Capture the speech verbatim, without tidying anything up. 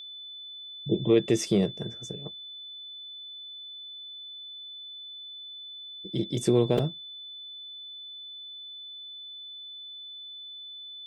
どどうやって好きになったんですか、それは。い、いつ頃から？